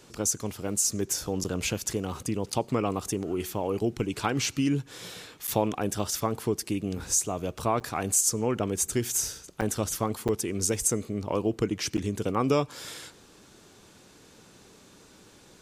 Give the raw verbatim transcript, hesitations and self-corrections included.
Pressekonferenz mit unserem Cheftrainer Dino Topmöller nach dem UEFA Europa League Heimspiel von Eintracht Frankfurt gegen Slavia Prag eins zu null. Damit trifft Eintracht Frankfurt im sechzehnten Europa League Spiel hintereinander.